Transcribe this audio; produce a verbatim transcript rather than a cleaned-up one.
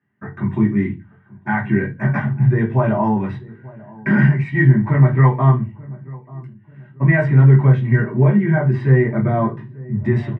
completely accurate. They apply to all of us. Excuse me, I'm clearing my throat. Um, let me ask you another question here. What do you have to say about discipline?